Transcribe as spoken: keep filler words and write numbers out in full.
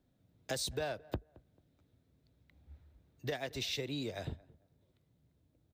أسباب دعت الشريعة